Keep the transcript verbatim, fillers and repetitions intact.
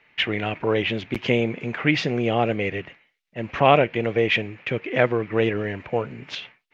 manufacturing operations became increasingly automated, and product innovation took ever greater importance.